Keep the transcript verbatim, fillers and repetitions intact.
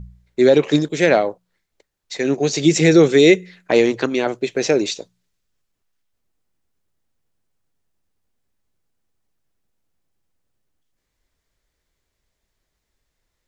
Eu era o clínico geral. Se eu não conseguisse resolver, aí eu encaminhava para o especialista.